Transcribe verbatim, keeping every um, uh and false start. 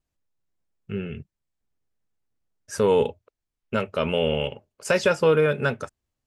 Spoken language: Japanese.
うん。そう。なんかもう、最初はそれ、なんか